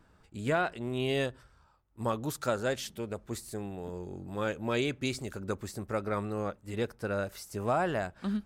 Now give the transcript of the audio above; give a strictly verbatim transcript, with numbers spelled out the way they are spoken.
Я не могу сказать, что, допустим, мо- моей песни, как, допустим, программного директора фестиваля, угу.